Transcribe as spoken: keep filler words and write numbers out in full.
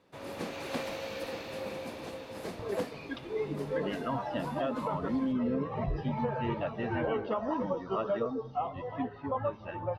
L'ancien cadran lumineux utilisait la désintégration du radium sur des sulfures de zinc.